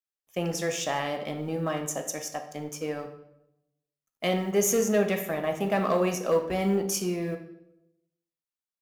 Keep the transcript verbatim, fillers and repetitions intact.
things are shed and new mindsets are stepped into. And this is no different. I think I'm always open to